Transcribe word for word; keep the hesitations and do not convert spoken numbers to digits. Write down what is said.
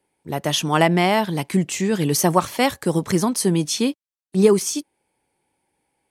l'attachement à la mer, la culture et le savoir-faire que représente ce métier, il y a aussi